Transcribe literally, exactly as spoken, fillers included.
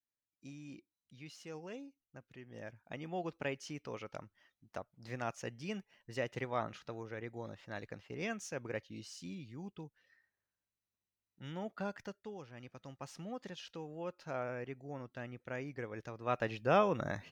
И ю си эл эй, например, они могут пройти тоже там, там двенадцать один, взять реванш у того же Орегона в финале конференции, обыграть ю эс си, Юту. Ну, как-то тоже они потом посмотрят, что вот Орегону-то они проигрывали там в два тачдауна,